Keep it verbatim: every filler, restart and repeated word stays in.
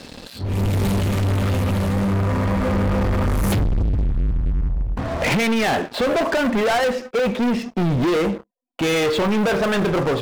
Genial. Son dos cantidades X y Y que son inversamente proporcionales.